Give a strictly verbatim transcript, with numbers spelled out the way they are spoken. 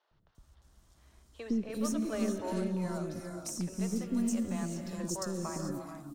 He was able to play his role in Heroes, convincingly advancing to the quarterfinals.